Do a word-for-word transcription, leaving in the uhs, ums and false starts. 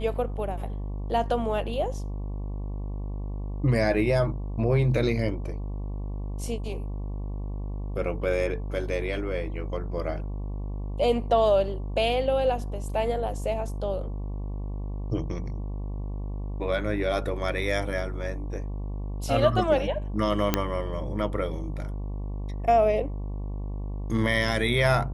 yo corporal, ¿la tomarías? Me haría muy inteligente, Sí, pero perder- perdería el vello corporal. en todo, el pelo, las pestañas, las cejas, todo. Bueno, yo la tomaría realmente. Ah, ¿Sí no, lo no, tomarías? no, no, no, no, no, una pregunta. A ver. Me haría